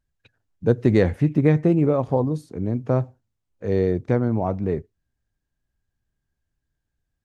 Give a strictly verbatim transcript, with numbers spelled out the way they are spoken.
ده اتجاه. في اتجاه تاني بقى خالص، ان انت آه، تعمل معادلات.